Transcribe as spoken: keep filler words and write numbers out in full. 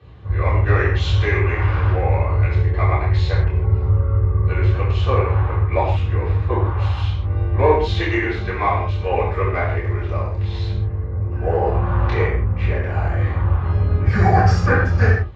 The ongoing stalemate of the war has become unacceptable. There is concern you have lost your focus. Lord Sidious demands more dramatic results. More dead Jedi. You expect that?